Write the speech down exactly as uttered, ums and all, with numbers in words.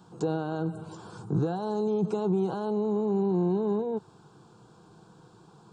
ذلك بأن